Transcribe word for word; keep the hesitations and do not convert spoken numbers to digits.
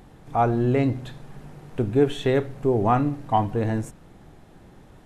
are linked to give shape to one comprehensive